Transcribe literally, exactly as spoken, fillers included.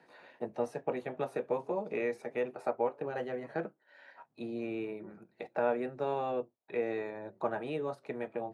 Entonces, por ejemplo, hace poco eh, saqué el pasaporte para ya viajar y estaba viendo eh, con amigos que me preguntaban